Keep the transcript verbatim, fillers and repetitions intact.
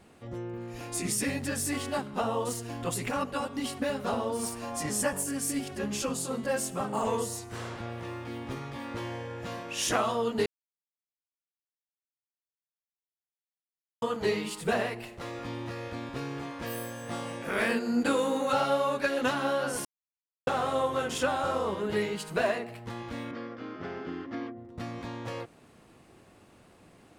Sie sehnte sich nach Haus, doch sie kam dort nicht mehr raus. Sie setzte sich den Schuss und es war aus. Schau nicht, nicht weg, wenn du Augen hast. Schau und schau nicht weg.